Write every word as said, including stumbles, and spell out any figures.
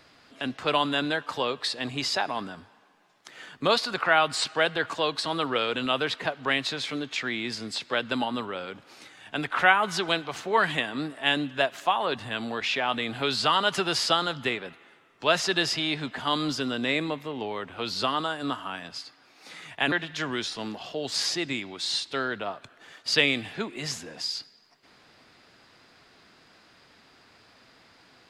and put on them their cloaks, and he sat on them. Most of the crowd spread their cloaks on the road, and others cut branches from the trees and spread them on the road. And the crowds that went before him and that followed him were shouting, "Hosanna to the Son of David. Blessed is he who comes in the name of the Lord. Hosanna in the highest." And at Jerusalem, the whole city was stirred up, saying, "Who is this?"